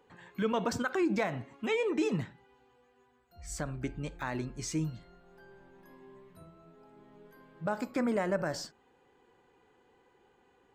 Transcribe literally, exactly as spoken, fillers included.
Lumabas na kayo dyan, ngayon din! Sambit ni Aling Ising. Bakit kami lalabas?